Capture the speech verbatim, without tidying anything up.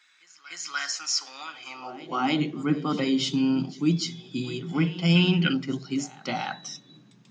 His lessons won him a wide reputation which he retained until his death.